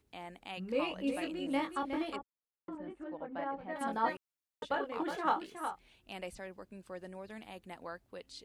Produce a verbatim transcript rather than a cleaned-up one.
and Egg College by A C C. Business school, but it had some great and I started working for the Northern Ag Network, which